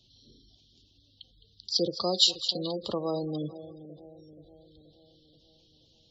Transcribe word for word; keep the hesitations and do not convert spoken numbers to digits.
Циркач, кино про войну.